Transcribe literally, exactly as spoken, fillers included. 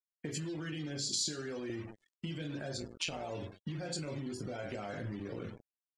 if you were reading this serially, even as a child, you had to know he was the bad guy immediately.